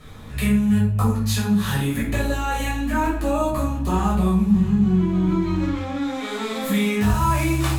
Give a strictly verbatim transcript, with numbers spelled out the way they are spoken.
கிண்ண கூச்சம் ஹரிவிட்டலா என்றால் போகும் பாவம் வீணாய்